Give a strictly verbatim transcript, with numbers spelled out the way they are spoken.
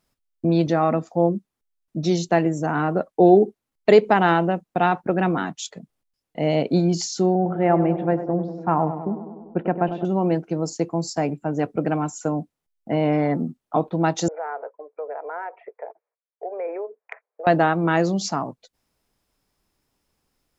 mídia out of home digitalizada ou preparada para a programática. É, e isso realmente vai ser um salto, porque a partir do momento que você consegue fazer a programação é, automatizada com programática, o meio vai dar mais um salto.